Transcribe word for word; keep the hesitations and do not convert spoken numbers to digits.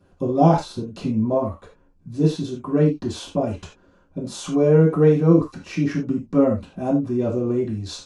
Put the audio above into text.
Alas, said King Mark, this is a great despite, and swear a great oath that she should be burnt, and the other ladies.